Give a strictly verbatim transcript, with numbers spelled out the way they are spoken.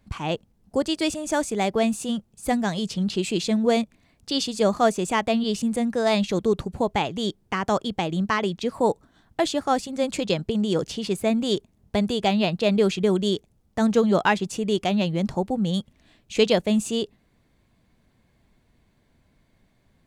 牌。国际最新消息来关心，香港疫情持续升温。继十九号写下单日新增个案首度突破百例，达到一百零八例之后，二十号新增确诊病例有七十三例，本地感染占六十六例，当中有二十七例感染源头不明。学者分析，